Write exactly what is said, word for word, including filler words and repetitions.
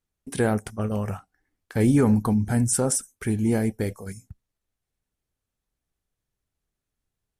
tre altvalora, kaj iom kompensas pri liaj pekoj.